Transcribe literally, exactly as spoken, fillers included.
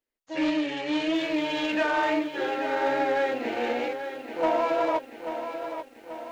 Zie dein